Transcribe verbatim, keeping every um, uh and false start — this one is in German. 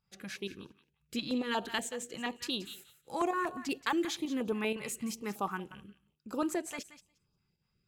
geschrieben. Die E-Mail-Adresse ist inaktiv oder die angeschriebene Domain ist nicht mehr vorhanden. Grundsätzlich